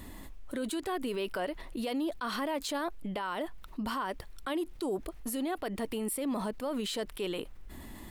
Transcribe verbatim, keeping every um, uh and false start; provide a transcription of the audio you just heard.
रुजुता दिवेकर यांनी आहाराच्या डाळ, भात आणि तूप जुन्या पद्धतींचे महत्त्व विशद केले.